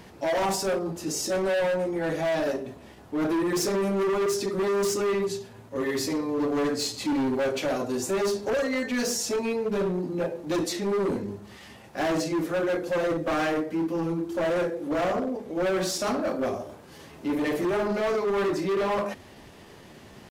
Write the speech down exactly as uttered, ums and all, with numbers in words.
awesome to sing along in your head, whether you're singing the words to Greensleeves, or you're singing the words to What Child Is This, or you're just singing the, the tune as you've heard it played by people who play it well or sung it well. Even if you don't know the words, you don't